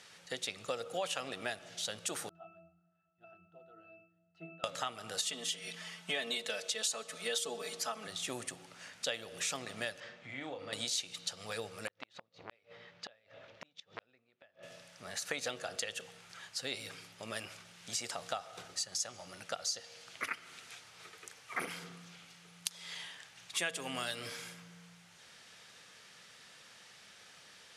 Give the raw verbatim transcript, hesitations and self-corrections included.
在整个的过程里面，神祝福他们，有很多的人听到他们的信息，愿意的接受主耶稣为他们的救主，在永生里面与我们一起成为我们的弟兄姐妹，在地球的另一边。我们非常感谢主，所以我们一起祷告，想向我们的感谢。亲爱的主，我们